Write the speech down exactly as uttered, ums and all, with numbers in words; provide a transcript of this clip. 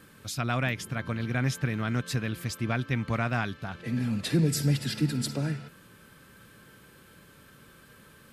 A la hora extra con el gran estreno anoche del Festival Temporada Alta. Engel und Himmelsmächte steht uns bei.